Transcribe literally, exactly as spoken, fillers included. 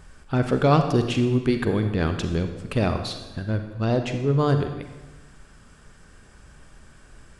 I forgot that you would be going down to milk the cows, and I'm glad you reminded me.